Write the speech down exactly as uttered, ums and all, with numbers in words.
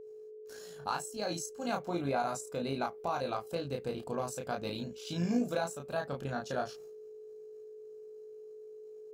Asia îi spune apoi lui Aras că Leila pare la fel de periculoasă ca Derin și nu vrea să treacă prin același